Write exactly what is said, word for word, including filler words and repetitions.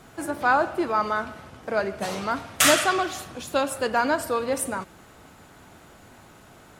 Zahvaliti vama, roditeljima, ne samo što ste danas ovdje s nama.